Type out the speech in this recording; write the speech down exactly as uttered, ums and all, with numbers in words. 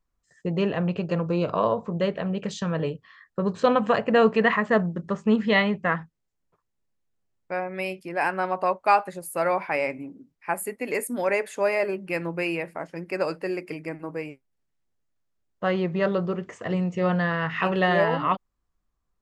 في ديل أمريكا الجنوبية اه وفي بداية أمريكا الشمالية. فبتصنف بقى كده وكده حسب التصنيف يعني بتاعها. فهماكي. لا انا ما توقعتش الصراحة، يعني حسيت الاسم قريب شوية للجنوبية، فعشان كده قلت لك الجنوبية. طيب يلا دورك اسألي انتي وانا حاولة ماشي. اعوض.